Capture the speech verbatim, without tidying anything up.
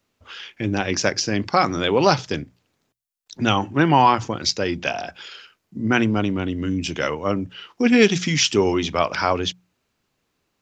in that exact same pattern that they were left in. Now, me and my wife went and stayed there many, many, many moons ago, and we'd heard a few stories about how this